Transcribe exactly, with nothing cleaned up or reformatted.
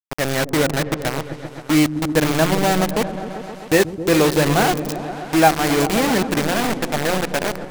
sanidad cibernética, ¿no? Y terminamos nada más de, de los demás, la mayoría en el primer año se cambiaron de carrera.